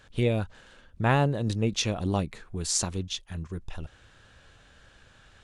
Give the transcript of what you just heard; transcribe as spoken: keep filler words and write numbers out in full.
Here, man and nature alike were savage and repellent.